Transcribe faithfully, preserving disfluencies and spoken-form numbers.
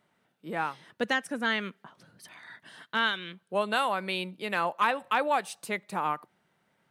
Yeah. But that's because I'm a loser. Um, well, no, I mean, you know, I, I watch TikTok